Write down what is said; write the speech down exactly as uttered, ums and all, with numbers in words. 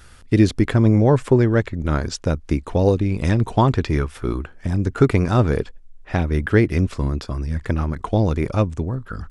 It is becoming more fully recognized that the quality and quantity of food and the cooking of it have a great influence on the economic quality of the worker.